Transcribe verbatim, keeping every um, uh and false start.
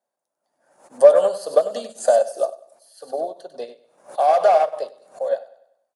ਵਰੁਣ ਸੰਬੰਧੀ ਫੈਸਲਾ ਸਬੂਤ ਦੇ ਆਧਾਰ ਤੇ ਹੋਇਆ।